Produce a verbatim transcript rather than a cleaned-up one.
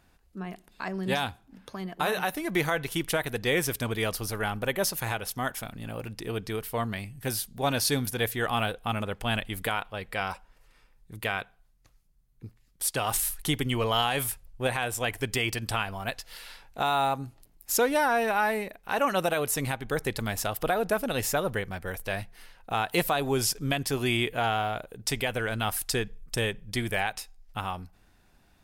my island yeah. planet life. I, I think it'd be hard to keep track of the days if nobody else was around, but I guess if I had a smartphone, you know, it, it would do it for me. Because one assumes that if you're on a on another planet, you've got like uh, you've got stuff keeping you alive that has like the date and time on it. Um, so yeah, I, I I don't know that I would sing happy birthday to myself, but I would definitely celebrate my birthday uh, if I was mentally uh, together enough to to do that. Um,